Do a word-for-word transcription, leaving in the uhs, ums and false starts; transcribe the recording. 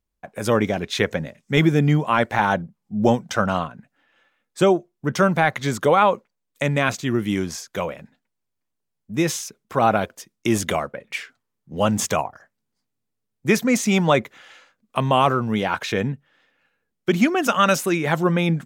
has already got a chip in it. Maybe the new iPad won't turn on. So return packages go out and nasty reviews go in. This product is garbage. One star. This may seem like a modern reaction, but humans honestly have remained